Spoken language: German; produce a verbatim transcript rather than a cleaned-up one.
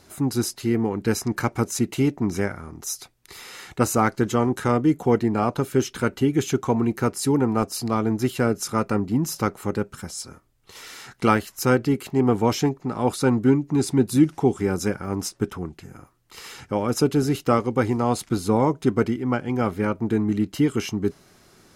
Waffensysteme und dessen Kapazitäten sehr ernst. Das sagte John Kirby, Koordinator für strategische Kommunikation im Nationalen Sicherheitsrat, am Dienstag vor der Presse. Gleichzeitig nehme Washington auch sein Bündnis mit Südkorea sehr ernst, betonte er. Er äußerte sich darüber hinaus besorgt über die immer enger werdenden militärischen Beziehungen